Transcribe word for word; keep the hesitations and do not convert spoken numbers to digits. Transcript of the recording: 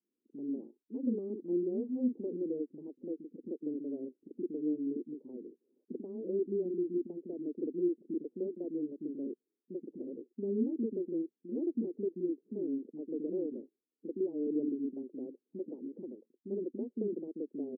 One more. As a mom, I know how important it is to have places to put things away to keep the room neat and tidy. The five A B M D Z bunk bed makes it a breeze to keep a shared bedroom looking great. Versatility. Now you might be thinking, what if my kids' needs change as they get older? The P I A B M D Z bunk bed has got you covered. One of the best things about this bed